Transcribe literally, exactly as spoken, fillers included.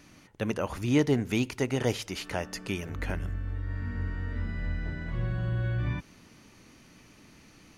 damit auch wir den Weg der Gerechtigkeit gehen können.